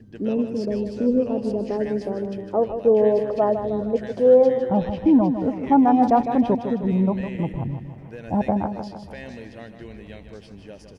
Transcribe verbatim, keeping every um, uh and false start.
Menschen oder die Zuhörer, die dabei sind, dann auch so quasi mitgehen. Auch Spinos ist von lange das Konzept für die Luftschnuppern. Er hat ein